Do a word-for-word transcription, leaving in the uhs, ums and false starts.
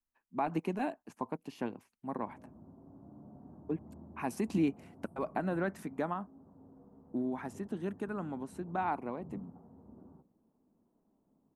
بعد كده فقدت الشغف مرة واحدة. قلت حسيت ليه؟ طب انا دلوقتي في الجامعة، وحسيت غير كده لما بصيت بقى على الرواتب.